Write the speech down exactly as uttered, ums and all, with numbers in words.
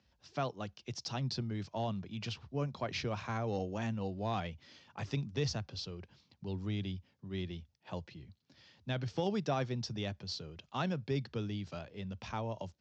felt like it's time to move on, but you just weren't quite sure how or when or why, I think this episode will really, really help you. Now, before we dive into the episode, I'm a big believer in the power of